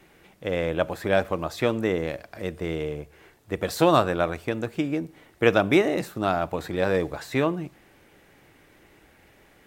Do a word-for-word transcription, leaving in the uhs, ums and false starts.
eh, la posibilidad de formación de, de, de personas de la región de O'Higgins, pero también es una posibilidad de educación.